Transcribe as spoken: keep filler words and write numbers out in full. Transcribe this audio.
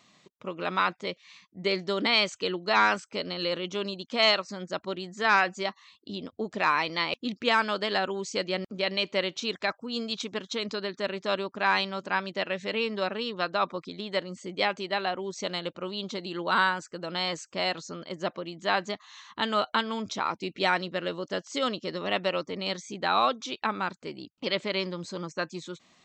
proclamate del Donetsk e Lugansk nelle regioni di Kherson, Zaporizhzhia in Ucraina. Il piano della Russia di, an- di annettere circa quindici per cento del territorio ucraino tramite il referendum arriva dopo che i leader insediati dalla Russia nelle province di Luhansk, Donetsk, Kherson e Zaporizhzhia hanno annunciato i piani per le votazioni che dovrebbero tenersi da oggi a martedì. I referendum sono stati sostenuti